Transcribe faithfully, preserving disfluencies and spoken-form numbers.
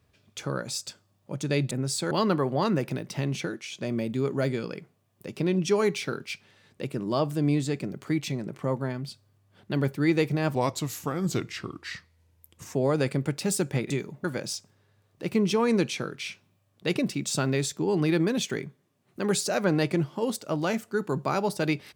Tourist. What do they do in the service? Well, number one, they can attend church. They may do it regularly. They can enjoy church. They can love the music and the preaching and the programs. Number three, they can have lots of friends at church. Four, they can participate in service. They can join the church. They can teach Sunday school and lead a ministry. Number seven, they can host a life group or Bible study